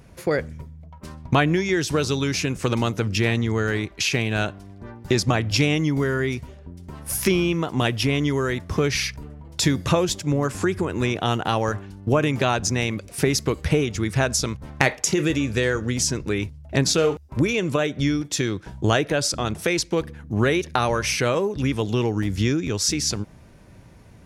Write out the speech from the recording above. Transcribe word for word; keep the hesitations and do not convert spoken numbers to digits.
For it. My New Year's resolution for the month of January, Shayna, is my January theme, my January push to post more frequently on our What in God's Name Facebook page. We've had some activity there recently. And so we invite you to like us on Facebook, rate our show, leave a little review. You'll see some